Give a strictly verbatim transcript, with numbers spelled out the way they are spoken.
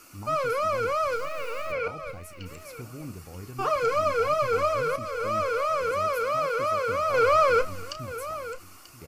Manches Mal der Baupreisindex für Wohngebäude macht einen weiteren großen Sprung, der selbst hartgesottene Bauarbeiter in die Knie zwang.